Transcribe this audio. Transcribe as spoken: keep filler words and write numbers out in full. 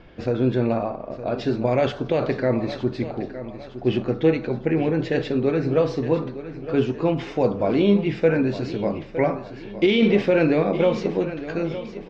Să ajungem la acest baraj, cu toate că am discuții cu, cu jucătorii, că în primul rând ceea ce îmi doresc, vreau să văd că jucăm fotbal, indiferent de ce se va întâmpla, indiferent de ăla, vreau să văd că